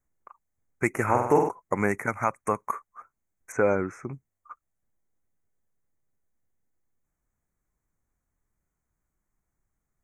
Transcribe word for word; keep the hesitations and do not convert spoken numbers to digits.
Peki hot dog, Amerikan hot dog sever misin?